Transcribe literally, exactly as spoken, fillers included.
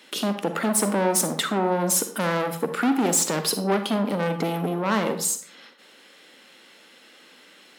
keep the principles and tools of the previous steps working in our daily lives.